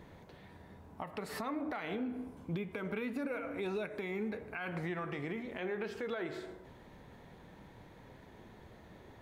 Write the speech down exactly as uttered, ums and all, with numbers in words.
After some time, the temperature is attained at zero degree and it is sterilized.